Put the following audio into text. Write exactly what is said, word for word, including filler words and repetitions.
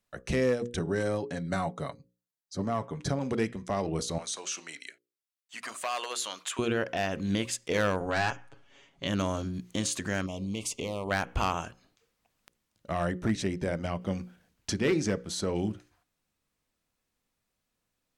are Kev, Terrell, and Malcolm. So Malcolm, tell them where they can follow us on social media. You can follow us on Twitter at Mixed Era Rap and on Instagram at Mixed Era Rap Pod. All right, appreciate that, Malcolm. Today's episode